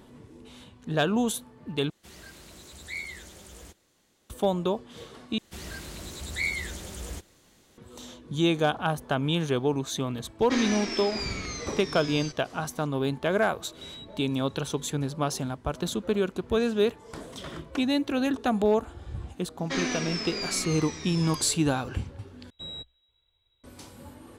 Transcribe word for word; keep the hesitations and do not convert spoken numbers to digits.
la luz del fondo y llega hasta mil revoluciones por minuto, te calienta hasta noventa grados. Tiene otras opciones más en la parte superior que puedes ver, y dentro del tambor es completamente acero inoxidable.